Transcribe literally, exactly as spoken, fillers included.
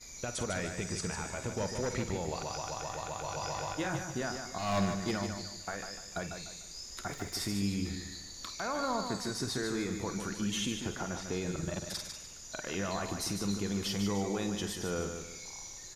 That's what I think is going to happen. I think we'll have four people a lot. Yeah, yeah. Um, you know, I, I, I could see. I don't know if it's necessarily important for Ishii to kind of stay in the mix. Uh, you know, I could see them giving Shingo a win just to